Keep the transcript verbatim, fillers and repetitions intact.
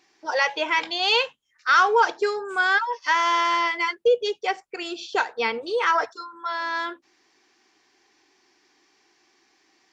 Tengok latihan ni. Awak cuma uh, nanti teacher screenshot yang ni. Awak cuma